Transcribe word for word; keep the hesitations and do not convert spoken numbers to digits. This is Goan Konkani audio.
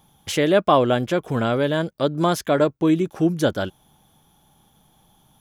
खाशेल्या पावलांच्या खुणांवेल्यान अदमास काडप पयलीं खूब जातालें.